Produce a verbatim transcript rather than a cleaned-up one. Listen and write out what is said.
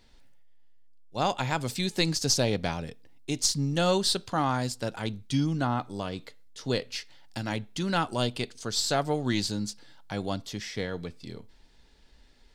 Well, I have a few things to say about it. It's no surprise that I do not like Twitch, and I do not like it for several reasons I want to share with you.